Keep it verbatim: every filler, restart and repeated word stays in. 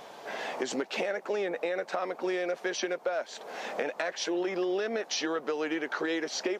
is mechanically and anatomically inefficient at best and actually limits your ability to create escape